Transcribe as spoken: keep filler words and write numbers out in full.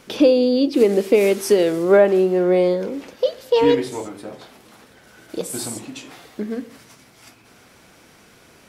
cage when the ferrets are running around. Hey, ferrets! Do you have some more hotels? Yes. There's some in the kitchen. Mm-hmm.